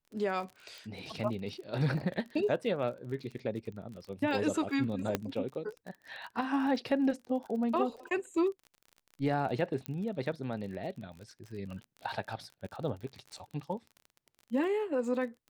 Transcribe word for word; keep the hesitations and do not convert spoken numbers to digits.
Ja, Ne, ich kenne aber die nicht. Hört sich aber wirklich für kleine Kinder an, also 'n Ja, großer ist auf Button jeden und ist halt 'n auf jeden Joy-Con. Ah, ich kenne das doch, oh mein Gott. Doch, kennst du? Ja, ich hatte es nie, aber ich habe es immer in den Läden damals gesehen und ach, da gab's da konnte man wirklich zocken drauf? Ja, ja, also da